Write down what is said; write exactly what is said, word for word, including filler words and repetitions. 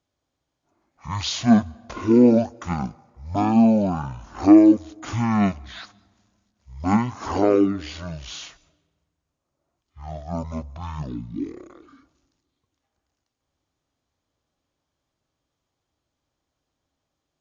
He said, "Park it, marry, have kids, make houses. You're gonna be a while."